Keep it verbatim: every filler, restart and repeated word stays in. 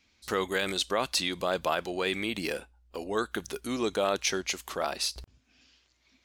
This program is brought to you by Bible Way Media, a work of the Ulaga Church of Christ.